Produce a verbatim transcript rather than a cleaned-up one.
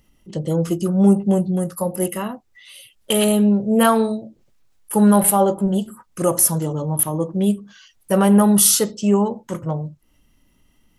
Portanto, é um feitio muito, muito, muito complicado. Eh, não, como não fala comigo, por opção dele, ele não fala comigo, também não me chateou, porque não,